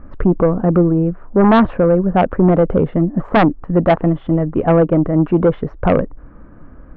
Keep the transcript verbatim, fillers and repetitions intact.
people, I believe, will naturally, without premeditation, assent to the definition of the elegant and judicious poet.